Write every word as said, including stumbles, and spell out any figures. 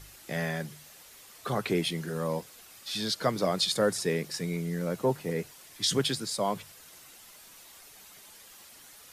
and Caucasian girl. She just comes on, she starts sing, singing, and you're like, okay. She switches the song.